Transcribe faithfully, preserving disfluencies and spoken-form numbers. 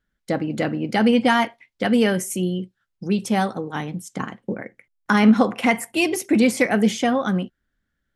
w w w dot w o c retail alliance dot org. I'm Hope Katz-Gibbs, producer of the show on the